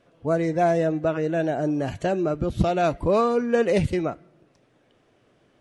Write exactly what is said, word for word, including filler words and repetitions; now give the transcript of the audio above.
ولذا ينبغي لنا أن نهتم بالصلاة كل الاهتمام.